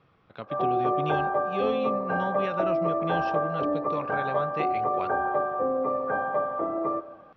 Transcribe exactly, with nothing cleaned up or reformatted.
Capítulo de opinión, y hoy no voy a daros mi opinión sobre un aspecto relevante en cuanto